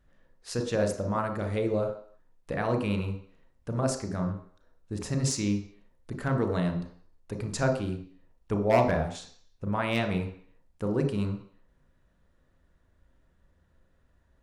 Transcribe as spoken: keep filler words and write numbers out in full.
such as the Monongahela, the Allegheny, the Muskogum, the Tennessee, the Cumberland, the Kentucky, the Wabash, the Miami, the Licking,